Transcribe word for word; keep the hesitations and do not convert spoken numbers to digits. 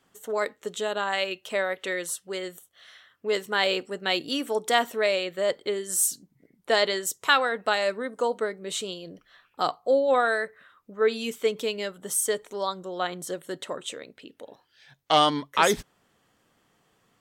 thwart the Jedi characters with with my with my evil death ray that is that is powered by a Rube Goldberg machine, uh, or were you thinking of the Sith along the lines of the torturing people? Um, I. Th-